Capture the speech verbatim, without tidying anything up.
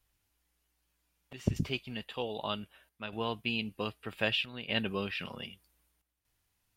This is taking a toll on my well-being both professionally and emotionally.